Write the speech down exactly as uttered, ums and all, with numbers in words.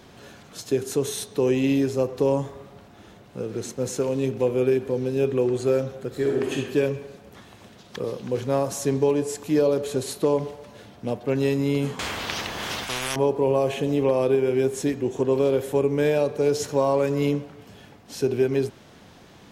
Z těch, co stojí za to, kde jsme se o nich bavili poměrně dlouze, tak je určitě možná symbolický, ale přesto naplnění prohlášení vlády ve věci důchodové reformy, a to je schválení se dvěmi